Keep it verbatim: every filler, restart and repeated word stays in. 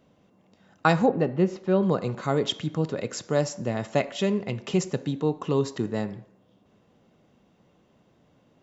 I hope that this film will encourage people to express their affection and kiss the people close to them